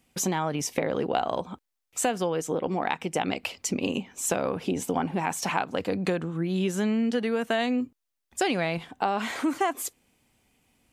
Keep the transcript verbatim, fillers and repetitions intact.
personalities fairly well. Sev's always a little more academic to me, so he's the one who has to have, like, a good reason to do a thing. So anyway, uh, that's